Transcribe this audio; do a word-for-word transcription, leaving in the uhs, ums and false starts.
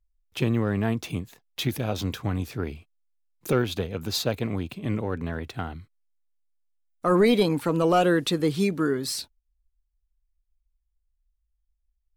January nineteenth, two thousand twenty-three, Thursday of the second week in Ordinary Time. A reading from the letter to the Hebrews.